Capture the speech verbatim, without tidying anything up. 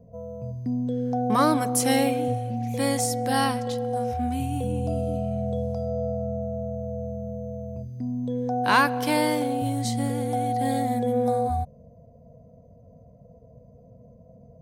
Mama, take this batch of me. I can't use it anymore.